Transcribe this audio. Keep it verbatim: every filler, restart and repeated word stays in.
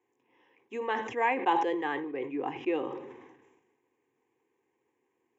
You must try Butter Naan when you are here